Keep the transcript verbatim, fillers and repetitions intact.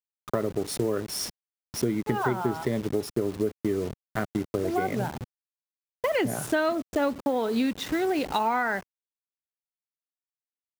credible source. So you can yeah. take those tangible skills with you after you play the I game. Love that. That is yeah. so, so cool. You truly are